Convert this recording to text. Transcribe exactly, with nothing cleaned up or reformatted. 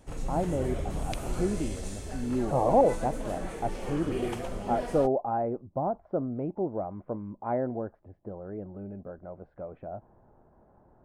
I married an Acadian mule. Oh. That's right, Acadian. Uh, so I bought some maple rum from Ironworks Distillery in Lunenburg, Nova Scotia.